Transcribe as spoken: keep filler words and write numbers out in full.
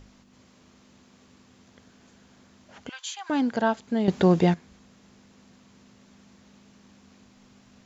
включи майнкрафт на ютубе